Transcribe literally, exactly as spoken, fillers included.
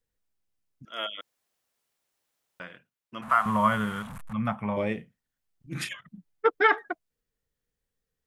เออใช่น้ำตาลร้อยหรือน้ำหนักร้อย